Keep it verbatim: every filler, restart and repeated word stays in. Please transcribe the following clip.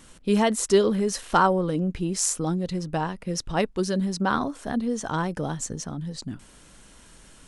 He had still his fowling piece slung at his back, his pipe was in his mouth, and his eyeglasses on his nose.